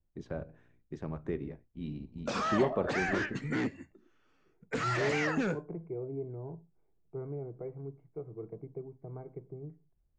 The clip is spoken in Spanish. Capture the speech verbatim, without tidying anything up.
esa, esa materia. Y, y, y tú, aparte de eso, Eh, otro que odie no, pero mira, me parece muy chistoso porque a ti te gusta marketing